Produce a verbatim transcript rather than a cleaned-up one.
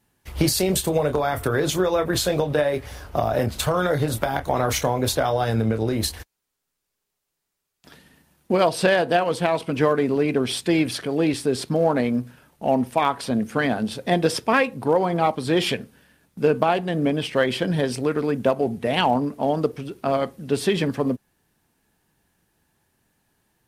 He seems to want to go after Israel every single day uh, and turn his back on our strongest ally in the Middle East. Well said. That was House Majority Leader Steve Scalise this morning on Fox and Friends. And despite growing opposition, the Biden administration has literally doubled down on the uh, decision from the